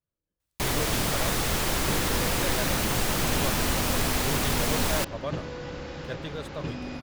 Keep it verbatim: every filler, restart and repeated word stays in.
ଦୁଇଟି ବ୍ୟବସାୟ ଭବନ କ୍ଷତିଗ୍ରସ୍ତ ହୋଇଥିଲା।